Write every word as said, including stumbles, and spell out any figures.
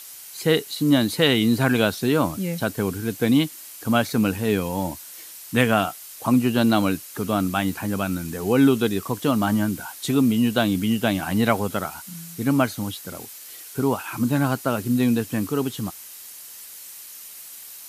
새 신년 새해 인사를 갔어요. 예. 자택으로. 그랬더니 그 말씀을 해요. 내가 광주 전남을 그동안 많이 다녀봤는데 원로들이 걱정을 많이 한다. 지금 민주당이 민주당이 아니라고 하더라. 음. 이런 말씀 하시더라고. 그리고 아무 데나 갔다가 김대중 대통령 끌어붙이면